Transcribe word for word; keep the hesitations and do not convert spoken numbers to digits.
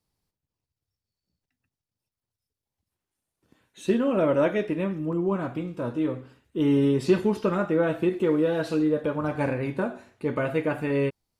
Sí, no, la verdad que tiene muy buena pinta, tío. Y sí, justo nada, te iba a decir que voy a salir a pegar una carrerita, que parece que hace